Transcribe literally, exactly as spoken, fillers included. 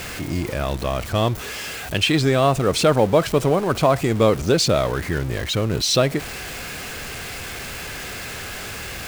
E L dot com. And she's the author of several books, but the one we're talking about this hour here in the X Zone is Psychic